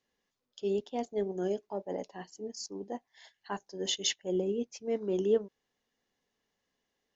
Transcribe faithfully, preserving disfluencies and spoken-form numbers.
که یکی از نمونه‌های قابل تحسین صعود هفتاد و شش پله‌ای تیم ملی